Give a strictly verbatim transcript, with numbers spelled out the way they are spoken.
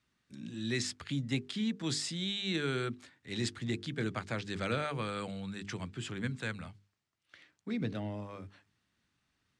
L'esprit d'équipe aussi, euh, et l'esprit d'équipe et le partage des valeurs, euh, on est toujours un peu sur les mêmes thèmes là. Oui, mais dans...